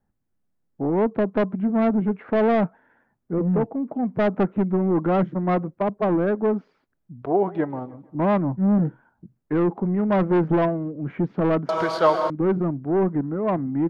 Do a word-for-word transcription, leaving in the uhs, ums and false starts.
Pô, tá top demais, deixa eu te falar. Eu hum. tô com um contato aqui de um lugar chamado Papaléguas Burger, mano. Mano, hum. eu comi uma vez lá um, um X-salada especial com dois hambúrguer, meu amigo.